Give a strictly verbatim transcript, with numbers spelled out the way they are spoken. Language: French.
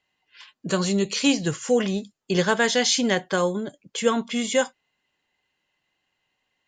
Dans une crise de folie, il ravagea Chinatown, tuant plusieurs